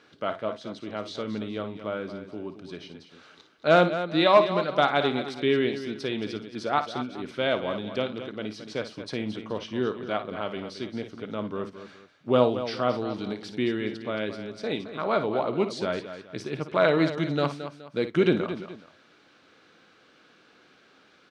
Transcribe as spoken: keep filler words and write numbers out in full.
back up since we have so many young players in forward positions. Um, the argument about adding experience to the team is, a, is absolutely a fair one, and you don't look at many successful teams across Europe without them having a significant number of well-travelled and experienced players in the team. However, what I would say is that if a player is good enough, they're good enough.